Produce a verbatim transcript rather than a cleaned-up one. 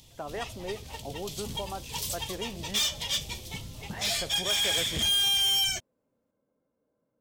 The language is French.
T'inverses, mais en gros deux trois matchs pas terribles, il dit ouais, ça pourrait faire rester.